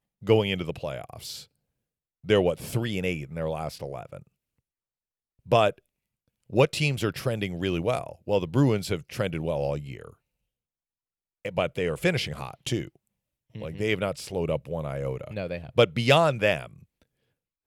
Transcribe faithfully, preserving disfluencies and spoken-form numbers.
going into the playoffs. They're, what, three and eight in their last eleven. But what teams are trending really well? Well, the Bruins have trended well all year. But they are finishing hot, too. Mm-hmm. Like, they have not slowed up one iota. No, they haven't. But beyond them,